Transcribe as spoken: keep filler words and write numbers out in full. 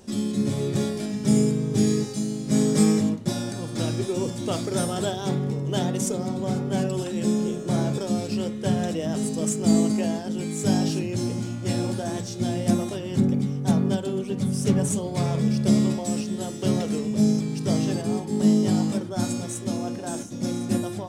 Вокруг по проводам нарисованной улыбки. Мое прожитое детство снова кажется ошибкой. Неудачная попытка обнаружить в себе славу, чтобы можно было думать, что живем мы не напрасно. Снова красный светофор.